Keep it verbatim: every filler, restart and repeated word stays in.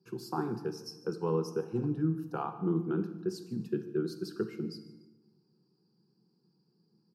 Social scientists, as well as the Hindutva movement, disputed those descriptions.